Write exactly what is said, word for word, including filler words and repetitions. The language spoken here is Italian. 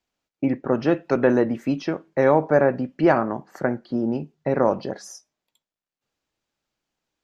Il progetto dell'edificio è opera di Piano, Franchini e Rogers.